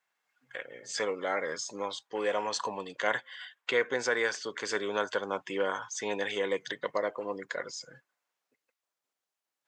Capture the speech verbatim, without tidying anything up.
eh, celulares nos pudiéramos comunicar, ¿qué pensarías tú que sería una alternativa sin energía eléctrica para comunicarse?